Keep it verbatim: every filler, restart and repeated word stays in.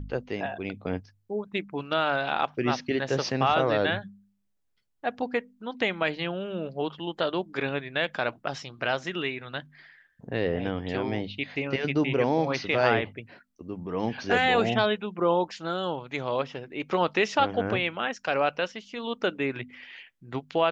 Tá tendo, É, por enquanto. o tipo, na, a- Por isso na- que ele tá nessa sendo fase, falado. né? É porque não tem mais nenhum outro lutador grande, né, cara? Assim, brasileiro, né? É, É, não, que, eu, realmente. que, tenha, Tem o que do esteja com Bronx, esse vai. hype. O do Bronx é É, o bom. Charlie do Bronx, não, de Rocha. E pronto, esse eu Aham. acompanhei mais, cara. Eu até assisti luta dele. Do